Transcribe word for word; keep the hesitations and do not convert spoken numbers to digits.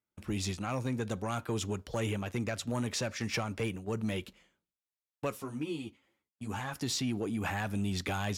preseason. I don't think that the Broncos would play him. I think that's one exception Sean Payton would make. But for me, you have to see what you have in these guys.